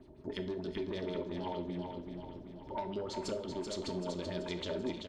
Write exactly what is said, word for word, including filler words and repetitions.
and then the big bang of all of you are more susceptible to someone that has H I V.